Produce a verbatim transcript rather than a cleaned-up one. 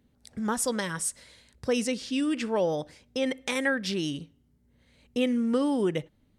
Muscle mass plays a huge role in energy, in mood,